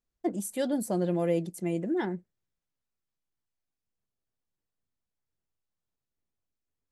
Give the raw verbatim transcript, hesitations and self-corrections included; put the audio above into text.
İstiyordun sanırım oraya gitmeyi, değil mi?